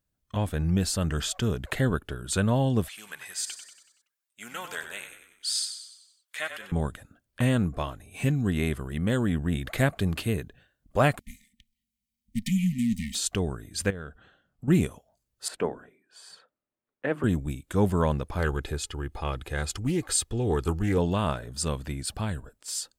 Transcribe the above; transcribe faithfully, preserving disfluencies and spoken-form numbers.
often misunderstood characters in all of human history. You know their names: Captain Morgan, Anne Bonny, Henry Avery, Mary Read, Captain Kidd, Blackbeard. But do you know their stories, their real stories? Every week over on the Pirate History Podcast, we explore the real lives of these pirates.